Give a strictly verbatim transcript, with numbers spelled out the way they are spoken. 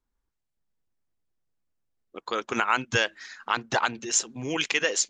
كنا عند عند عند اس- مول كده